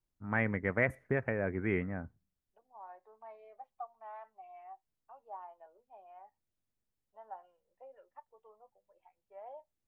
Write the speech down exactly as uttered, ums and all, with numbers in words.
May mấy cái vest viết hay là cái gì ấy nhỉ? Đúng rồi, tôi may vest tông nam nè, áo dài nữ nè, nên là cái lượng khách của tôi nó cũng bị hạn chế.